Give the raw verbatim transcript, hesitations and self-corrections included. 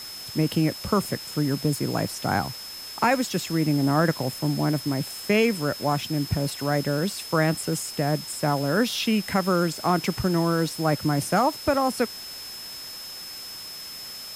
making it perfect for your busy lifestyle. I was just reading an article from one of my favorite Washington Post writers, Frances Stead Sellers. She covers entrepreneurs like myself, but also